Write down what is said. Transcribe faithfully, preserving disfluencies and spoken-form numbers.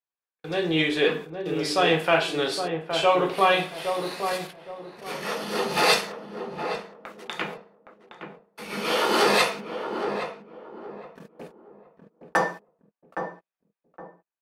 And then use it and then in the same fashion as shoulder plane. Shoulder plane. Shoulder plane.